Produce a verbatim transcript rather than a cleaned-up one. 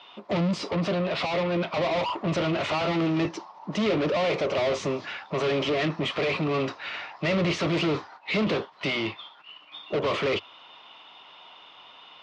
uns, unseren Erfahrungen, aber auch unseren Erfahrungen mit dir, mit euch da draußen, unseren Klienten sprechen und nehmen dich so ein bisschen hinter die Oberfläche.